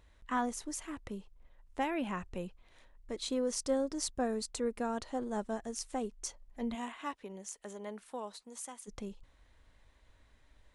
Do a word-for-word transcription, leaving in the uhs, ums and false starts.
Alice was happy, very happy, but she was still disposed to regard her lover as fate, and her happiness as an enforced necessity.